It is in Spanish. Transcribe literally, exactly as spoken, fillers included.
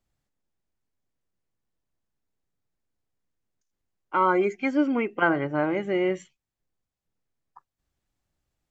Ay, es que eso es muy padre, ¿sabes? Es,